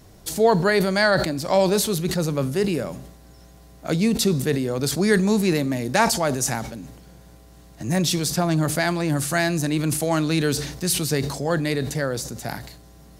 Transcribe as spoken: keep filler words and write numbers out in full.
Four brave Americans. Oh, this was because of a video, a YouTube video, this weird movie they made. That's why this happened. And then she was telling her family, her friends, and even foreign leaders, this was a coordinated terrorist attack.